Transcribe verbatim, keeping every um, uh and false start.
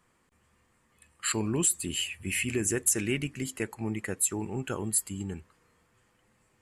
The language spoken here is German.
Schon lustig, wie viele Sätze lediglich der Kommunikation unter uns dienen.